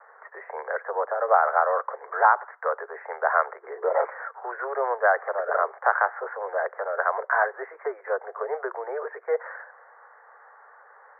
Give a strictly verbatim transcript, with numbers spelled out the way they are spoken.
بشیم، ارتباطه رو برقرار کنیم، ربط داده بشیم به هم دیگه، حضورمون در کنار هم، تخصصمون در کنار همون، ارزشی که ایجاد میکنیم به گونه‌ای باشه که